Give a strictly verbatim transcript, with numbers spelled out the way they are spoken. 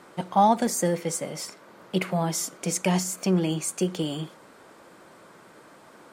all the surfaces. It was disgustingly sticky.